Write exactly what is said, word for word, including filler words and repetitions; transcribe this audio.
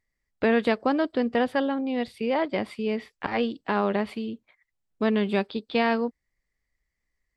Pero ya cuando tú entras a la universidad, ya sí es, ay, ahora sí, bueno, yo aquí qué hago,